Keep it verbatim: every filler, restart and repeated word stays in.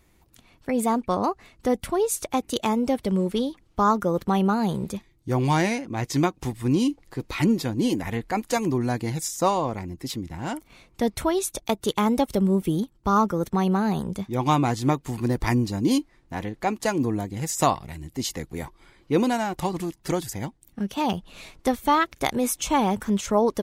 For example, the twist at the end of the movie boggled my mind. 영화의 마지막 부분이 그 반전이 나를 깜짝 놀라게 했어 라는 뜻입니다. The twist at the end of the movie boggled my mind. 영화 마지막 부분의 반전이 나를 깜짝 놀라게 했어 라는 뜻이 되고요. 예문 하나 더 들어, 들어주세요. Okay. The fact that Miss Choi controlled the